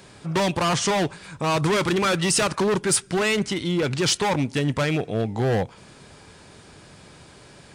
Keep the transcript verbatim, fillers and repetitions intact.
Дом прошел, двое принимают десятку, Лурпис в пленте, и где Шторм, я не пойму, ого.